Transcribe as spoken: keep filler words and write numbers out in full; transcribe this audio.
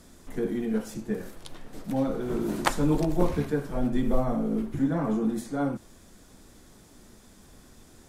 universitaire. Moi, euh, ça nous renvoie peut-être à un débat euh, plus large en islam.